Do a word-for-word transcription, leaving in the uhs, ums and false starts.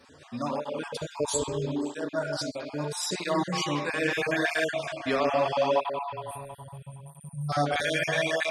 نام تو سرود مظلوم سیان شده یا همه